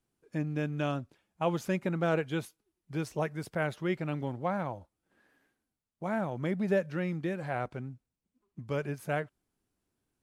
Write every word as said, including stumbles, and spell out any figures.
And then uh, I was thinking about it just this like this past week, and I'm going, wow, wow, maybe that dream did happen, but it's actually